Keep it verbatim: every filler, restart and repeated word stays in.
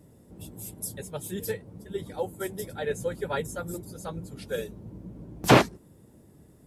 Es war sicherlich aufwendig, eine solche Weinsammlung zusammenzustellen.